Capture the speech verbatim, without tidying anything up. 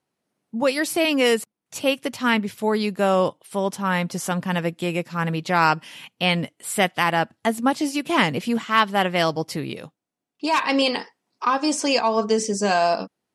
What you're saying is take the time before you go full-time to some kind of a gig economy job and set that up as much as you can if you have that available to you. Yeah. I mean, obviously all of this is a